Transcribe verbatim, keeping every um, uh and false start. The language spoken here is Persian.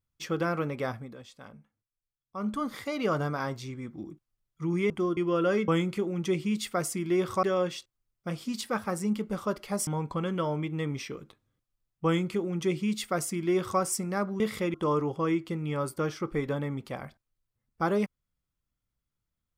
شدن رو نگه می داشتن. آنتون خیلی آدم عجیبی بود. روی دو بالایی با اینکه اونجا هیچ وسیله خاصی داشت و هیچ وقت از اینکه بخواد کسی مان کنه ناامید نمیشد. با اینکه اونجا هیچ وسیله خاصی نبود، خیلی داروهایی که نیاز داشت رو پیدا نمی‌کرد. برای